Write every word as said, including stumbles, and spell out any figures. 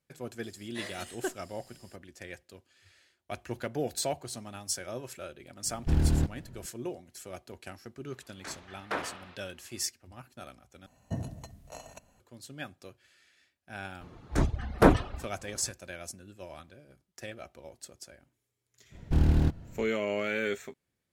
varit väldigt villiga att offra bakåtkompatibilitet och, och att plocka bort saker som man anser överflödiga. Men samtidigt så får man inte gå för långt, för att då kanske produkten liksom landar som en död fisk på marknaden. Att den är konsumenter eh, för att ersätta deras nuvarande tv-apparat så att säga. Får jag... Eh, får...